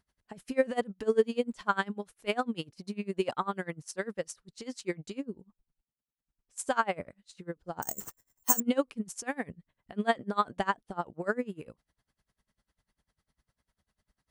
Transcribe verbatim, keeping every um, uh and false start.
I fear that ability and time will fail me to do you the honor and service which is your due. Sire, she replies, have no concern, and let not that thought worry you.